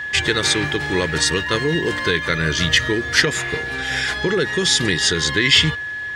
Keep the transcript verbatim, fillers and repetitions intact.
Ještě na soutoku Labe s Vltavou obtékané říčkou Pšovkou. Podle Kosmy se zdejší